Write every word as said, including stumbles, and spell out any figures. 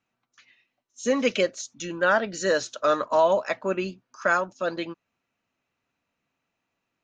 Syndicates do not exist on all equity crowdfunding.